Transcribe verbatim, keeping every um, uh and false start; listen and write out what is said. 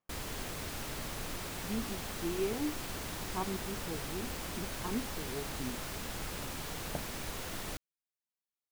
Wie ich sehe, haben Sie versucht, mich anzurufen.